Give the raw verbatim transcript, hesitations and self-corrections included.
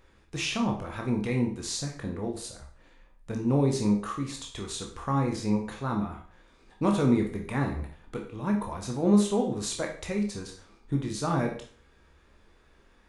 The sharper having gained the second also, the noise increased to a surprising clamour, not only of the gang, but likewise of almost all the spectators, who desired